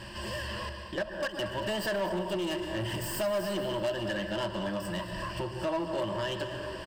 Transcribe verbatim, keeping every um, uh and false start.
やっぱりね、ポテンシャルは本当にね、凄まじいものがあるんじゃないかなと思いますね。特化学校の範囲と